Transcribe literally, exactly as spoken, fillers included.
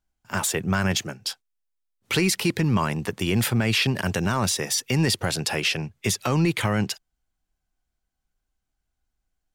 asset management. Please keep in mind that the information and analysis in this presentation is only current